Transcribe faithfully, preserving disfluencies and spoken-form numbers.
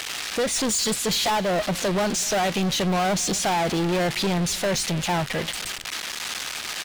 This was just a shadow of the once thriving Chamorro society Europeans first encountered.